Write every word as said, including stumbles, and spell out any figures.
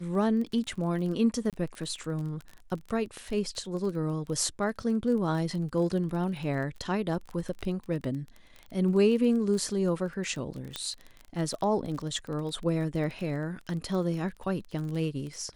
run each morning into the breakfast room, a bright-faced little girl with sparkling blue eyes and golden brown hair tied up with a pink ribbon and waving loosely over her shoulders, as all English girls wear their hair until they are quite young ladies.